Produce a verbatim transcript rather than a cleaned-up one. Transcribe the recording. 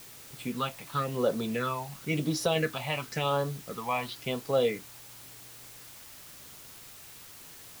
If you'd like to come, let me know. Need to be signed up ahead of time, otherwise you can't play.